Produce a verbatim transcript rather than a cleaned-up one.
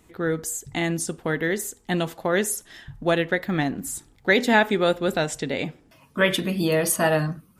groups and supporters, and of course, what it recommends. Great to have you both with us today. Great to be here, Sarah.